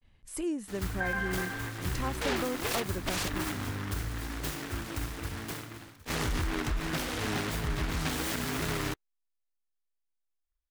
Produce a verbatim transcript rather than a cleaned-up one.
Seize them, cried he, and toss them both over the precipice.